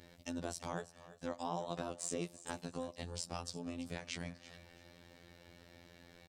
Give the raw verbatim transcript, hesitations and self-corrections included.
And the best part? They're all about safe, ethical, and responsible manufacturing.